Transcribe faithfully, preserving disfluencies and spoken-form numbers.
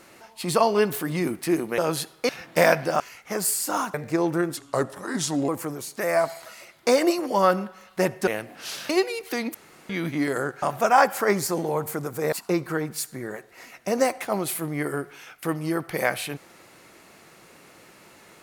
She's all in for you, too, man. And uh, has such, and Gildrens, I praise the Lord for the staff. Anyone that does anything you hear, uh, but I praise the Lord for the vast, a great spirit. And that comes from your, from your passion.